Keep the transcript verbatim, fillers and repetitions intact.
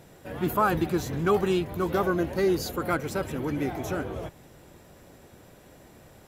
It'd be fine because nobody, no government pays for contraception. It wouldn't be a concern.